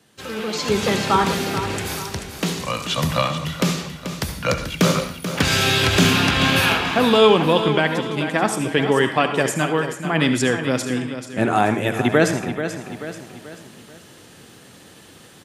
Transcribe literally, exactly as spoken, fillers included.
Or see a dead body. But sometimes death is better. Hello and welcome back to the Kingcast on the Fangoria Podcast Network. My name is Eric Vespi. And I'm Anthony Bresnick.